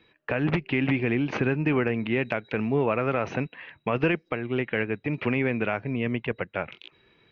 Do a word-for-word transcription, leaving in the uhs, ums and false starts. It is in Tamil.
கல்விக் கேள்விகளில் சிறந்து விளங்கிய டாக்டர் மு. வரதராசன் மதுரைப் பல்கலைக்கழகத்தின் துணைவேந்தராக நியமிக்கப்பட்டார்.